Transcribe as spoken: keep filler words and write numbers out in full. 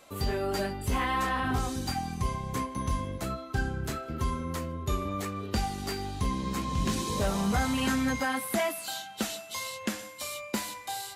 through the town. Don't run me on the bus,